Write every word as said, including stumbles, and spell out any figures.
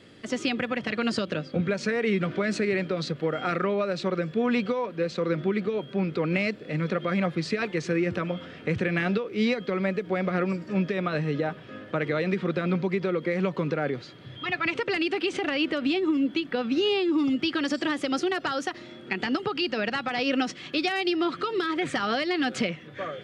Gracias siempre por estar con nosotros. Un placer, y nos pueden seguir entonces por arroba desorden público, desorden público punto net, es nuestra página oficial que ese día estamos estrenando, y actualmente pueden bajar un, un tema desde ya para que vayan disfrutando un poquito de lo que es Los Contrarios. Bueno, con este planito aquí cerradito, bien juntico, bien juntico, nosotros hacemos una pausa cantando un poquito, ¿verdad? Para irnos, y ya venimos con más de Sábado en la Noche.